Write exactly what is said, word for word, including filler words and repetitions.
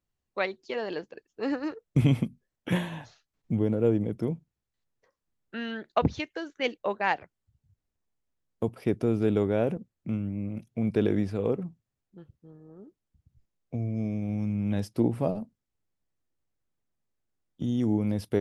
Cualquiera de los tres. Bueno, ahora dime tú. Mm, objetos del hogar. Objetos del hogar, mm, un televisor, Ujú. una estufa y un espejo.